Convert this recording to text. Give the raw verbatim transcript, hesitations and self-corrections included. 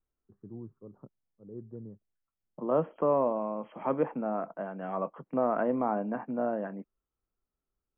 الفلوس ولا ولا ايه الدنيا؟ والله يا اسطى، صحابي احنا يعني علاقتنا قايمة على ان احنا يعني